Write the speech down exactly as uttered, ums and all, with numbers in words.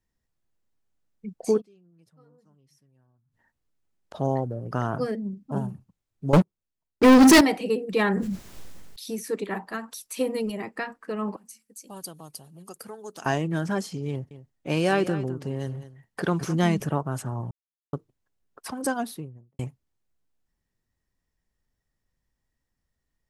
그치. 코딩의 전문성이 있으면 더 뭔가, 그건, 어, 어. 뭐? 요즘에 되게 유리한 기술이랄까? 기- 재능이랄까? 그런 거지, 그치? 맞아, 맞아. 뭔가 그런 것도 알면 사실 에이아이든 에이아이든 뭐든 뭐든 그런 그런 분야에 응. 들어가서 성장할 수 있는데,